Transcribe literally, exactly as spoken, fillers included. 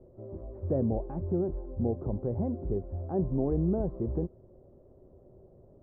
They're more accurate, more comprehensive, and more immersive than